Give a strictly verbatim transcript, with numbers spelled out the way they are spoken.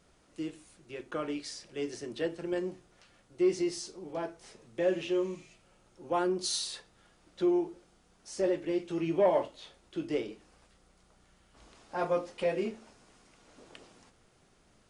Dear colleagues, ladies and gentlemen, this is what Belgium wants to celebrate, to reward today. Abbot Kelly,